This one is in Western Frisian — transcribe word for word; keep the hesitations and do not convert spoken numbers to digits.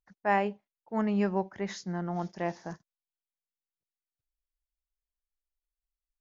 maatskippij koene je wol kristenen oantreffe.